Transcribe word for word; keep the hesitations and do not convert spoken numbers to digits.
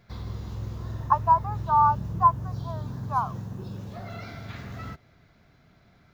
Another nod, Secretary Joe.